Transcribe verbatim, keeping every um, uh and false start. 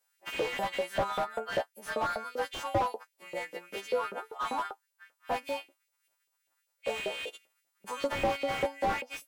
Şirketin zamanında, zamanında çoğu dedim biliyorum ama hani e, bunu da gözlerinden